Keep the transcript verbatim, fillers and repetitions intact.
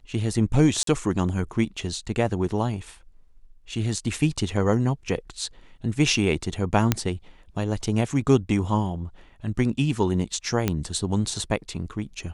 She has imposed suffering on her creatures together with life. She has defeated her own objects and vitiated her bounty by letting every good do harm and bring evil in its train to some unsuspecting creature.